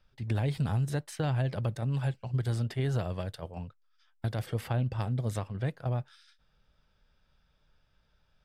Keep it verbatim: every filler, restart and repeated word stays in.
die gleichen Ansätze, halt aber dann halt noch mit der Syntheseerweiterung. Ja, dafür fallen ein paar andere Sachen weg, aber